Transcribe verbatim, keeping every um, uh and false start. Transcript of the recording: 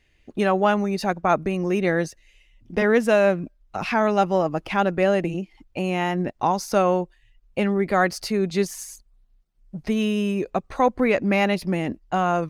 You know, one, when you talk about being leaders, there is a, a higher level of accountability, and also in regards to just the appropriate management of